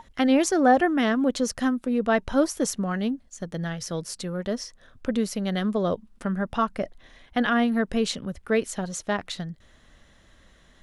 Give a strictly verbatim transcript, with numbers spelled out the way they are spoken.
"And here's a letter, ma'am, which has come for you by post this morning," said the nice old stewardess, producing an envelope from her pocket and eyeing her patient with great satisfaction.